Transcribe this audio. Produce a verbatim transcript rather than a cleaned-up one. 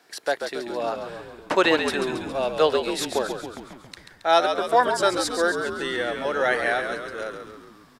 expect to uh, put into uh, building a squirt? Uh, the performance on the squirt with the uh, motor I have, it, uh,